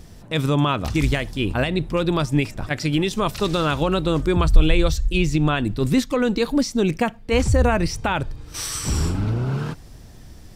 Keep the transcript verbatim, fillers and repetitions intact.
εβδομάδα. Κυριακή. Αλλά είναι η πρώτη μας νύχτα. Θα ξεκινήσουμε αυτόν τον αγώνα, τον οποίο μας τον λέει ως easy money. Το δύσκολο είναι ότι έχουμε συνολικά τέσσερα restart.